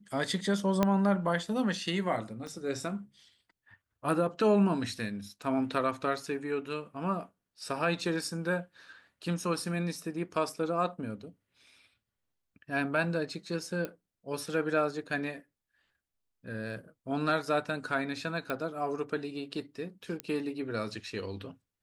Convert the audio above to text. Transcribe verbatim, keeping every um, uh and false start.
Açıkçası o zamanlar başladı ama şeyi vardı, nasıl desem, adapte olmamıştı henüz. Tamam, taraftar seviyordu ama saha içerisinde kimse Osimhen'in istediği pasları atmıyordu. Yani ben de açıkçası o sıra birazcık hani e, onlar zaten kaynaşana kadar Avrupa Ligi gitti. Türkiye Ligi birazcık şey oldu.